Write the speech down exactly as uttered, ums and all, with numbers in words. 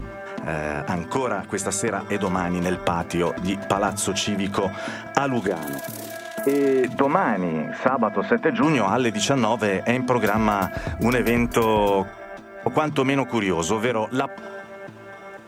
eh, ancora questa sera e domani nel patio di Palazzo Civico a Lugano. E domani, sabato sette giugno alle diciannove, è in programma un evento quantomeno curioso, ovvero la